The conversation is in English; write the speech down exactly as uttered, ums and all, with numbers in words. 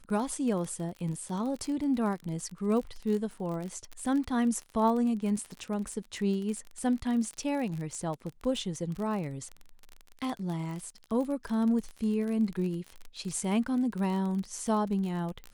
Graciosa, in solitude and darkness, groped through the forest, sometimes falling against the trunks of trees, sometimes tearing herself with bushes and briars. At last, overcome with fear and grief, she sank on the ground, sobbing out,